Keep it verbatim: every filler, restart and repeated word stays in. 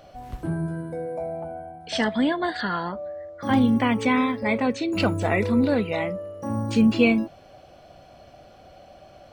小朋友们好，欢迎大家来到金种子儿童乐园。今天